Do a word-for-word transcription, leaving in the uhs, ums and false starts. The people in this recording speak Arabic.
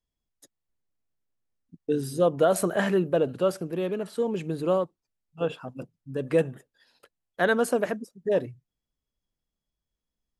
بالظبط، ده اصلا اهل البلد بتوع اسكندريه بنفسهم مش بينزلوها. مش حرفيا ده بجد. انا مثلا بحب السفاري.